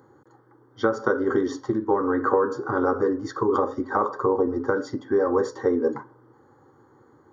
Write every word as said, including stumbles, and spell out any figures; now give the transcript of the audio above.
Jasta dirige Stillborn Records, un label discographique hardcore et metal situé à West Haven.